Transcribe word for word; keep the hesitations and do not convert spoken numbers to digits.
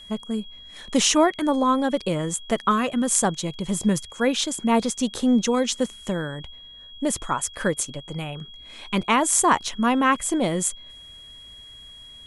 The short and the long of it is that I am a subject of His Most Gracious Majesty King George the Third. Miss Pross curtsied at the name. And as such, my maxim is,